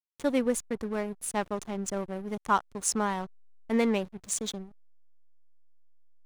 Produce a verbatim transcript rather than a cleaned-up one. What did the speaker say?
Sylvie whispered the words several times over with a thoughtful smile, and then made her decision.